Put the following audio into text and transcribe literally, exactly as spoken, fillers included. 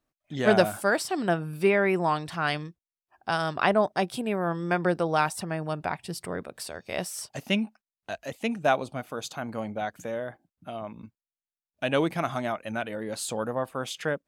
yeah. for the first time in a very long time. Um, I don't, I can't even remember the last time I went back to Storybook Circus. I think, I think that was my first time going back there. Um, I know we kind of hung out in that area sort of our first trip,